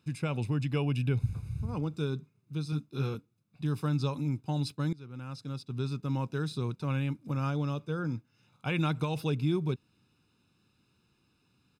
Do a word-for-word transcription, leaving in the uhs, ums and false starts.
Your travels, where'd you go? What'd you do? Oh, I went to visit uh, dear friends out in Palm Springs. They've been asking us to visit them out there. So Tony and I went out there, and I did not golf like you, but